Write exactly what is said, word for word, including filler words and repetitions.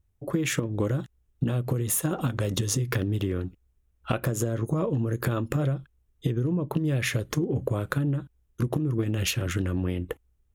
kweshongora nakoresa agajoze Chameleone. Akazarwa omuri Kampala ebiro makumi ashatu okwa kana rukumi rwenda nshanju na mwenda.